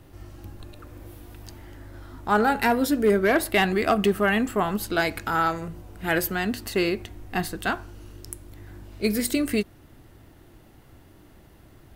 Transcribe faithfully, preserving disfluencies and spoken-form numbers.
Online abusive behaviors can be of different forms like um, harassment, threat, et cetera. Existing features